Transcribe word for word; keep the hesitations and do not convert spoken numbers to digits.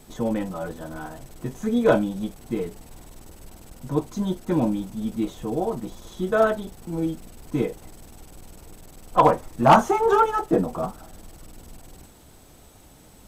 正面があるじゃない。で、次が右って、どっちに行っても右でしょ。で、左向いて、あ、これ、螺旋状になってんのか？